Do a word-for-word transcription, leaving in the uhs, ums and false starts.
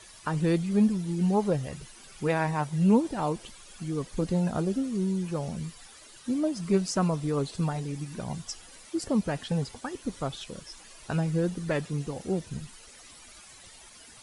I heard you in the room overhead, where I have no doubt you were putting a little rouge on. You must give some of yours to my Lady Gaunt, whose complexion is quite preposterous, and I heard the bedroom door open.